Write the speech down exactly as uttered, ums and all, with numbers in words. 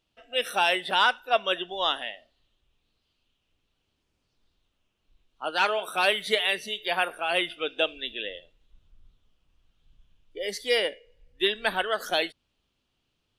अपने ख्वाहिशात का मजमुआ है। हजारों ख्वाहिशें ऐसी कि हर ख्वाहिश पर दम निकले, कि इसके दिल में हर वक्त ख्वाहिश